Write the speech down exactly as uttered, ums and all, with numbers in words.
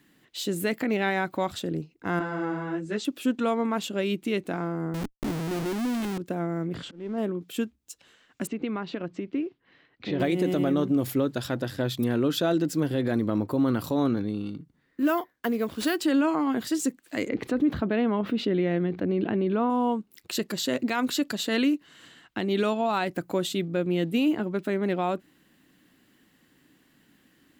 שזה כנראה היה הכוח שלי. זה שפשוט לא ממש ראיתי את ה... את המכשולים האלו, פשוט עשיתי מה שרציתי. כשראית את הבנות נופלות אחת אחרי השנייה, לא שאלת עצמך, רגע, אני במקום הנכון, אני... לא, אני גם חושבת שלא, אני חושבת שזה קצת מתחבר עם האופי שלי, האמת. אני, אני לא, כשקשה, גם כשקשה לי, אני לא רואה את הקושי במיידי, הרבה פעמים אני רואה